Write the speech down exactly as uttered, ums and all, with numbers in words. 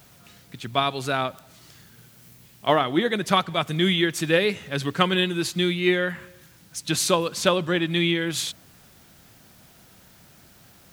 Get your Bibles out. All right, we are going to talk about the new year today. As we're coming into this new year, it's just celebrated New Year's.